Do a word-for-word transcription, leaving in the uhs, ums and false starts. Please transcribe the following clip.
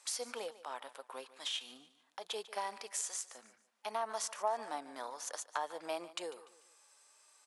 simply a part of a great machine, a gigantic system, and I must run my mills as other men do.